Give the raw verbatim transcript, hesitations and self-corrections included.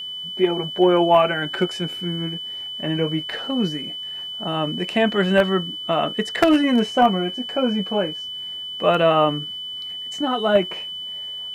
be able to boil water and cook some food, and it'll be cozy. Um, the camper's never, uh, it's cozy in the summer, it's a cozy place, but um, it's not like